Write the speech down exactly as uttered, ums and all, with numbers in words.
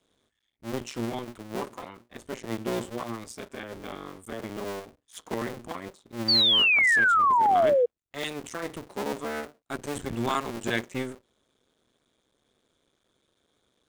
which you want to work on, especially those ones that had a very low scoring point in your assessment of your life, and try to cover at least with one objective